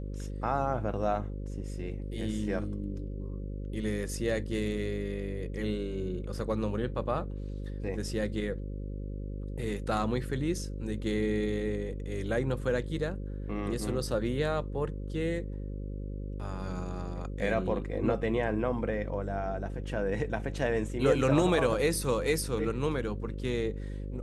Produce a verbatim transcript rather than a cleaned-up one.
Ah, es verdad. Sí, sí, es Y, cierto. y le decía que él, o sea, cuando murió el papá, Sí. decía que eh, estaba muy feliz de que eh, Light no fuera Kira, y eso lo Ujú. sabía porque ah, Era el, porque no no, tenía el nombre o la, la fecha de, la fecha de lo- los vencimiento. números, eso, eso, los númeSí. números, porque